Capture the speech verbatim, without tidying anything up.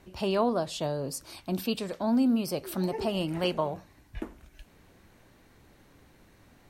payola shows and featured only music from the paying label.